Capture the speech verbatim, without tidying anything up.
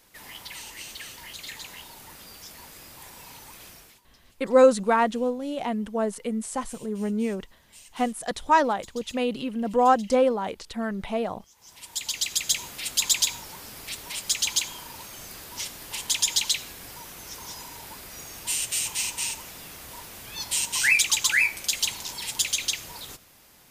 It rose gradually and was incessantly renewed, hence a twilight which made even the broad daylight turn pale.